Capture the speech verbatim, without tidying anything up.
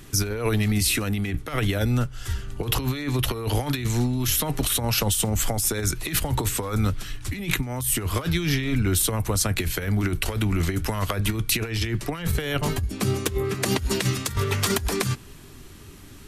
seize heures, une émission animée par Yann. Retrouvez votre rendez-vous cent pour cent chansons françaises et francophones uniquement sur Radio G, le cent un point cinq F M ou le w w w point radio tiret g point f r.